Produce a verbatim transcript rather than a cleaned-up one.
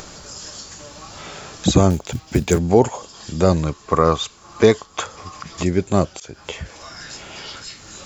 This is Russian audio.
санкт петербург дачный проспект девятнадцать